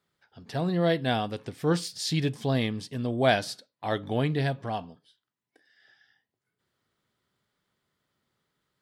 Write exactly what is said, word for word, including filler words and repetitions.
I'm telling you right now that the first seeded Flames in the West are going to have problems.